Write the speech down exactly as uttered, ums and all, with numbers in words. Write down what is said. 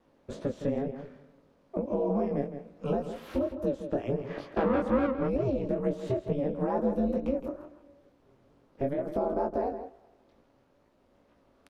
to see it. Oh, wait a minute. Let's flip this thing, and let's make me the recipient rather than the giver. Have you ever thought about that?